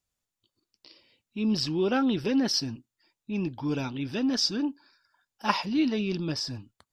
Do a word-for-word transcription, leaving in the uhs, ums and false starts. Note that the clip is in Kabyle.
Imezwura iban-asen, ineggura iban-asen, aḥlil a yilmasen.